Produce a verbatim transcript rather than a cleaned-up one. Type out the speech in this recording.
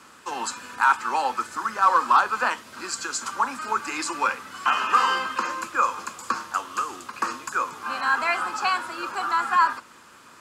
After all, the three-hour live event is just twenty-four days away. Hello, can you go? Hello, can you go? You know, there's the chance that you could mess up.